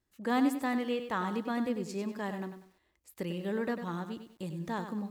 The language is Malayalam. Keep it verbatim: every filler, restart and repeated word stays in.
അഫ്ഗാനിസ്ഥാനിലെ താലിബാന്റെ വിജയം കാരണം സ്ത്രീകളുടെ ഭാവി എന്താകുമോ?